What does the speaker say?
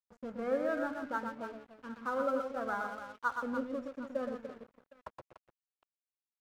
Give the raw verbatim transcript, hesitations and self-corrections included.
Saverio Mercadante and Paolo Serrao at the Naples Conservatory.